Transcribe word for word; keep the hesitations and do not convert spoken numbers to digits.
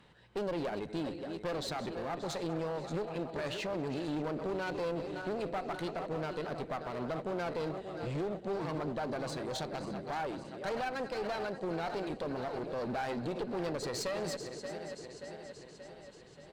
In reality, pero sabi ko nga po sa inyo, yung impression, yung iiwan po natin, yung ipapakita po natin at ipaparamdam po natin, yun po ang magdadala sa iyo sa tagumpay. Kailangan, kailangan po natin ito mga utol dahil dito po niya nasa-sense